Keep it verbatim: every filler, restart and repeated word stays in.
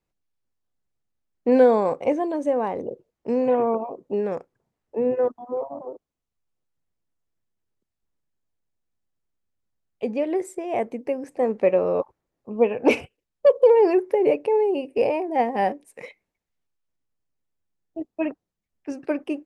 No, eso no se vale. No, no, no. Yo lo sé, a ti te gustan, pero, pero me gustaría que me dijeras. Pues, por- pues porque